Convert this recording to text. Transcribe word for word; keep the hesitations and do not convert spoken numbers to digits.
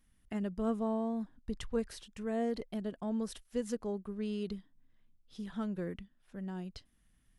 And above all, betwixt dread and an almost physical greed, he hungered for night.